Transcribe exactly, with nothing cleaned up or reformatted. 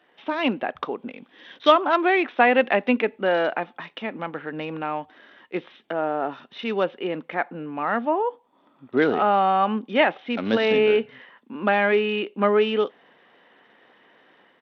signed that code name. So I'm I'm very excited. I think it the I I can't remember her name now. It's uh she was in Captain Marvel. Really? Um yes, she I'm missing played Mary Marie